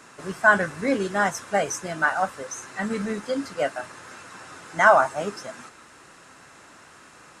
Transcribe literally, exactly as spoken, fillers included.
We found a really nice place near my office and we moved in together. Now I hate him.